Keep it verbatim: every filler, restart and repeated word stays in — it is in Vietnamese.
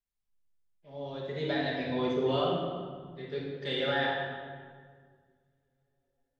Ôi, thế thì bạn lại phải ngồi xuống để tôi kể cho bạn.